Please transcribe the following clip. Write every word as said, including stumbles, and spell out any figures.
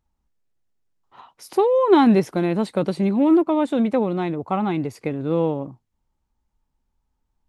そうなんですかね。確か私日本の蚊はちょっと見たことないんでわからないんですけれど。